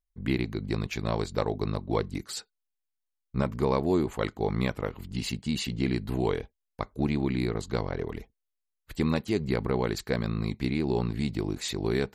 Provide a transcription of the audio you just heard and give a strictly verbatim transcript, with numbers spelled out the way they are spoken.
берега, где начиналась дорога на Гуадикс. Над головой у Фалько метрах в десяти сидели двое, покуривали и разговаривали. В темноте, где обрывались каменные перила, он видел их силуэт